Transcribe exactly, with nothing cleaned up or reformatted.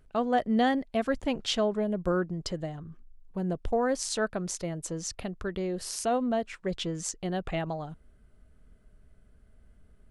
Oh, let none ever think children a burden to them, when the poorest circumstances can produce so much riches in a Pamela.